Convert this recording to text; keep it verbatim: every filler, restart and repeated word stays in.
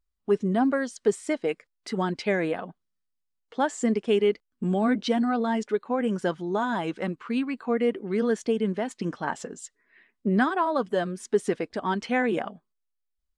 with numbers specific to Ontario. Plus syndicated more generalized recordings of live and pre-recorded real estate investing classes, not all of them specific to Ontario.